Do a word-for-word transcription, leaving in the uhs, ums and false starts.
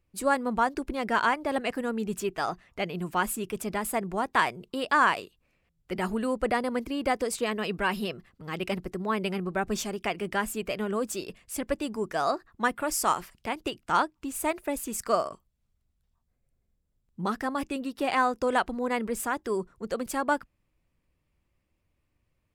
Tujuan membantu perniagaan dalam ekonomi digital dan inovasi kecerdasan buatan A I. Terdahulu, Perdana Menteri Datuk Seri Anwar Ibrahim mengadakan pertemuan dengan beberapa syarikat gegasi teknologi seperti Google, Microsoft dan TikTok di San Francisco. Mahkamah Tinggi K L tolak permohonan bersatu untuk mencabar